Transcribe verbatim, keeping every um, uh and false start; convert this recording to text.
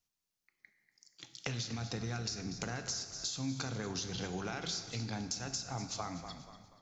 Els materials emprats són carreus irregulars enganxats amb fang.